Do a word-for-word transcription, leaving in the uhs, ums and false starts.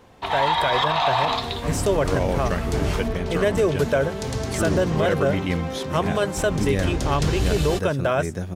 Style कायदनि तहत हिस्सो वठनि था। इन जे उबतड़ संदन मर्द हम मनसब जेकी आमरीकी लोक अंदाज़